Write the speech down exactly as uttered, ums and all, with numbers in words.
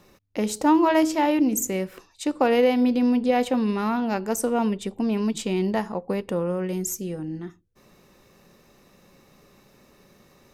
Ekitongole kya UNICEF kikolera emirimu gyakyo mu mawanga agasoba mu kikumi mu kyenda okwetooloola ensi yonna.